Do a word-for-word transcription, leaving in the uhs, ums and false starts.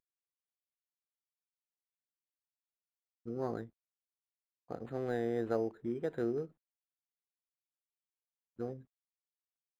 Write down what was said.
Đúng rồi, còn không thì dầu khí các thứ, đúng không?